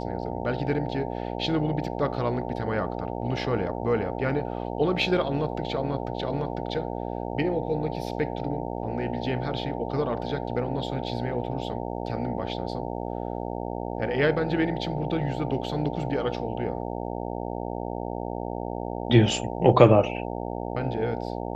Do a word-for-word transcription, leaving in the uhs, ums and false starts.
yazarım. Belki derim ki şimdi bunu bir tık daha karanlık bir temaya aktar. Bunu şöyle yap, böyle yap. Yani ona bir şeyleri anlattıkça, anlattıkça, anlattıkça benim o konudaki spektrumum, anlayabileceğim her şey o kadar artacak ki ben ondan sonra çizmeye oturursam, kendim başlarsam. Yani A I bence benim için burada yüzde doksan dokuz bir araç oldu ya. Diyorsun, o kadar. Bence evet.